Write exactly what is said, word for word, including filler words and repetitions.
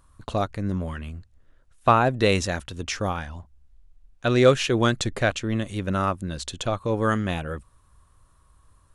o'clock in the morning, five days after the trial, Alyosha went to Katerina Ivanovna's to talk over a matter of